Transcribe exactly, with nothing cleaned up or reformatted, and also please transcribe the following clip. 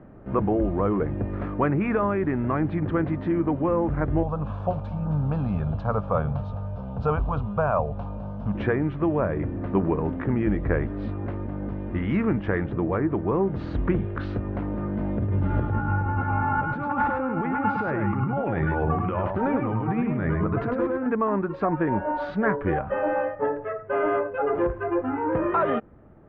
the ball rolling. When he died in nineteen twenty-two, the world had more than fourteen million telephones. So it was Bell who changed the way the world communicates. He even changed the way the world speaks. Until the phone, we would say good morning or good afternoon or good evening, but the telephone demanded something snappier.